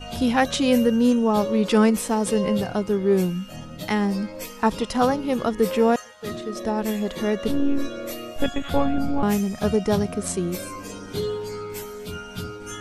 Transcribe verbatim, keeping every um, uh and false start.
Heihachi in the meanwhile rejoined Sazan in the other room, and, after telling him of the joy with which his daughter had heard the news, put before him wine and other delicacies.